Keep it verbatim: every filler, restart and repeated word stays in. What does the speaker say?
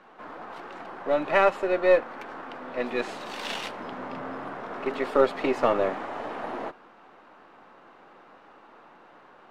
run past it a bit, and just get your first piece on there.